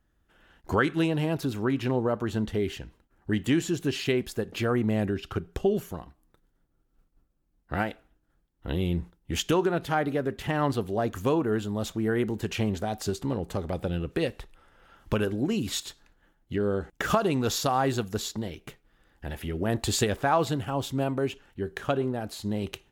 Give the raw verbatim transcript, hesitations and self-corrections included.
Greatly enhances regional representation, reduces the shapes that gerrymanders could pull from. Right? I mean, you're still going to tie together towns of like voters unless we are able to change that system, and we'll talk about that in a bit. But at least you're cutting the size of the snake. And if you went to, say, one thousand House members, you're cutting that snake